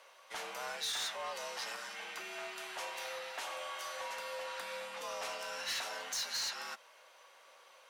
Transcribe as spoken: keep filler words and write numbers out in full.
You might swallow them while I fantasize.